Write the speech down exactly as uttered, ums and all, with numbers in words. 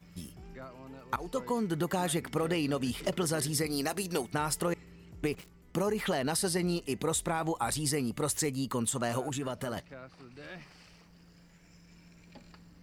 Autokont dokáže k prodeji nových Apple zařízení nabídnout nástroje pro rychlé nasazení i pro správu a řízení prostředí koncového uživatele.